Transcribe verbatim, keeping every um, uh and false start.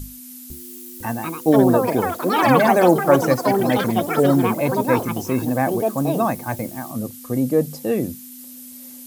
And that all looks good. And now they're all processed, you can make an informed and educated decision about which one you like. I think that one looks pretty good too.